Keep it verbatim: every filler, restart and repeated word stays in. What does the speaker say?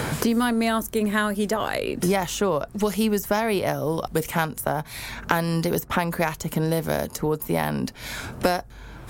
Do you mind me asking how he died? Yeah, sure. Well, he was very ill with cancer, and it was pancreatic and liver towards the end. But